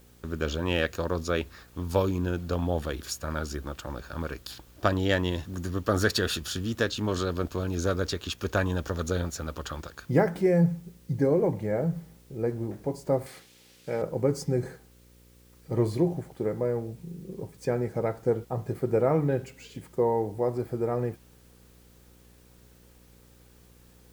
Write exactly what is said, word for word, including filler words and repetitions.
wydarzenie jako rodzaj wojny domowej w Stanach Zjednoczonych Ameryki. Panie Janie, gdyby pan zechciał się przywitać i może ewentualnie zadać jakieś pytanie naprowadzające na początek. Jakie ideologie legły u podstaw obecnych rozruchów, które mają oficjalnie charakter antyfederalny czy przeciwko władzy federalnej?